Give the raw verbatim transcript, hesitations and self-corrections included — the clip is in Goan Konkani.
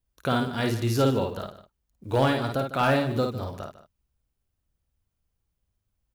उदकांत आयज डिझल व्हांवता. गोंय आतां काळें उदक न्हांवता.